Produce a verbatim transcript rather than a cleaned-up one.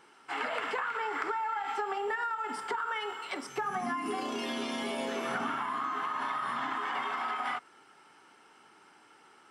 It's coming, Clara, to me now. It's coming. It's coming, I think.